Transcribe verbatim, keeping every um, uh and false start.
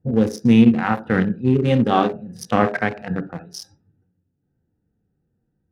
was named after an alien dog in Star Trek Enterprise.